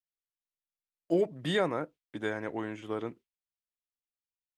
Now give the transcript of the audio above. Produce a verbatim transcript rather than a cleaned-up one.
O bir yana bir de, hani, oyuncuların